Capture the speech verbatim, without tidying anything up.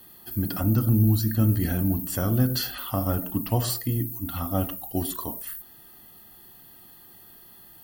Mit anderen Musikern wie Helmut Zerlett, Harald Gutowski und Harald Großkopf.